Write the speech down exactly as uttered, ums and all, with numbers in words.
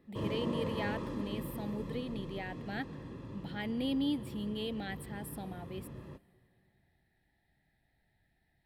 धेरै निर्यात हुने समुद्री निर्यातमा भान्नेमी झिङ्गे माछा समावेश